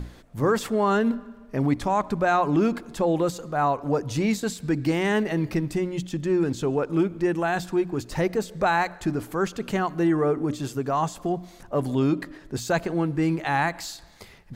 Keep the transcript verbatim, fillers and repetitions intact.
Verse one, and we talked about, Luke told us about what Jesus began and continues to do. And so what Luke did last week was take us back to the first account that he wrote, which is the Gospel of Luke, the second one being Acts.